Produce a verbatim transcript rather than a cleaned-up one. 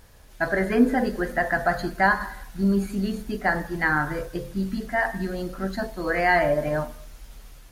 La presenza di questa capacità di missilistica antinave è tipica di un incrociatore aereo.